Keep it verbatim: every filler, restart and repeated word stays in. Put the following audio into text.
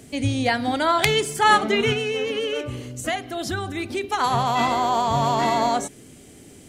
Et dit à mon Henri, sors du lit, c'est aujourd'hui qui passe.